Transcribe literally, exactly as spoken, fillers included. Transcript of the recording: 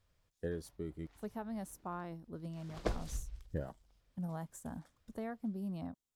It is spooky. It's like having a spy living in your house. Yeah. An Alexa. But they are convenient.